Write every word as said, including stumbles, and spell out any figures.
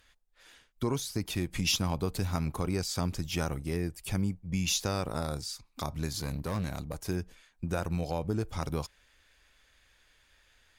درسته که پیشنهادات همکاری از سمت جراید کمی بیشتر از قبل زندانه، البته در مقابل پرداخت